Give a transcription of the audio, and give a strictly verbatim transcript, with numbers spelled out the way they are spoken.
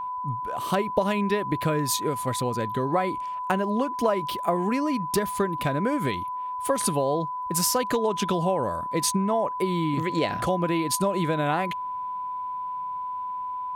hype behind it because, first of all, it's Edgar Wright, and it looked like a really different kind of movie. First of all, it's a psychological horror. It's not a yeah. comedy. It's not even an act.